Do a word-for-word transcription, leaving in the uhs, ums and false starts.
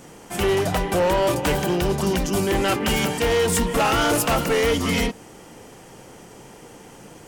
Apporte nous tout tourner n'habiter sous place pas payer.